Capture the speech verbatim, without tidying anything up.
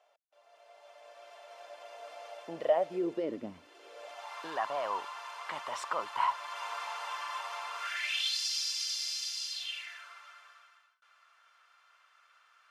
Ràdio Berga. La veu que t'escolta.